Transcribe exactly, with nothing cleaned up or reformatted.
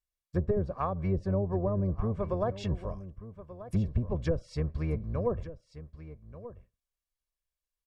that there's obvious and overwhelming proof of election fraud. These people just simply ignored it.